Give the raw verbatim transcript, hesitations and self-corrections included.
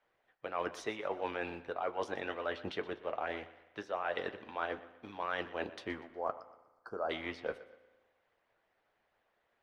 When I would see a woman that I wasn't in a relationship with but I desired, my mind went to what could I use her for?